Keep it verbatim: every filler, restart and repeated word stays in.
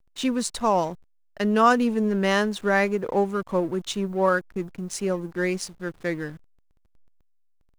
She was tall, and not even the man's ragged overcoat which she wore could conceal the grace of her figure.